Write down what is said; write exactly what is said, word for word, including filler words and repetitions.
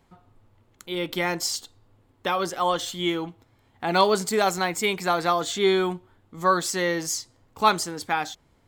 against, that was L S U. I know it wasn't two thousand nineteen because that was L S U versus Clemson this past year.